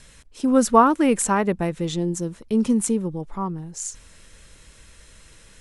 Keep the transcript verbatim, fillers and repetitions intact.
He was wildly excited by visions of inconceivable promise.